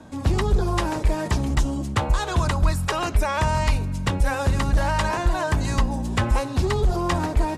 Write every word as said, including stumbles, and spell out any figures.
You know I got you too. I don't wanna waste no time. Tell you that I love you, and you know I got